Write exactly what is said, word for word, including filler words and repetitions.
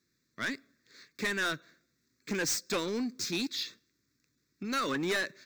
right? Can a, can a stone teach? No, and yet